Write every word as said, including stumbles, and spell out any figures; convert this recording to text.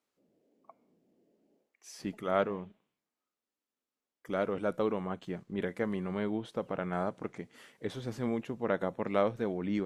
Sí, claro. Claro, es la tauromaquia. Mira que a mí no me gusta para nada porque eso se hace mucho por acá, por lados de Bolívar.